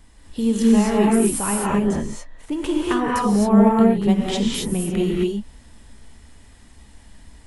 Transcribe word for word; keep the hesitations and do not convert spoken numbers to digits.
He is very silent, thinking out more inventions maybe.